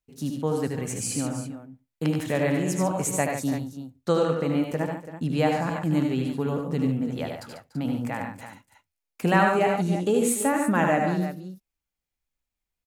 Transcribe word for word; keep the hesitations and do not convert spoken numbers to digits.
equipos de precisión. El infrarrealismo está aquí, todo lo penetra y viaja en el vehículo de lo inmediato. Me encanta. Claudia, y esa maravilla